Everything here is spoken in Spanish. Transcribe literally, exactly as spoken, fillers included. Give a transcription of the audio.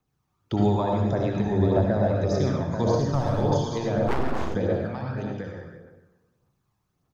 Tuvo varios parientes de destacada intención. Josefa Bosch era la hermana del perro.